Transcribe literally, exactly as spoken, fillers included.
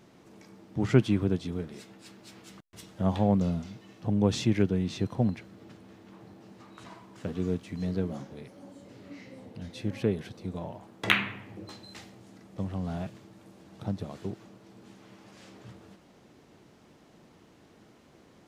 不是机会的机会里，然后呢，通过细致的一些控制，把这个局面再挽回。嗯，其实这也是提高登上来，看角度。